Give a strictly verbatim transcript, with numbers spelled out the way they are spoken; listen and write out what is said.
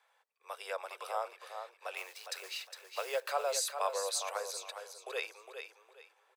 Maria Malibran, Marlene Dietrich, Maria Callas, Barbara Streisand oder eben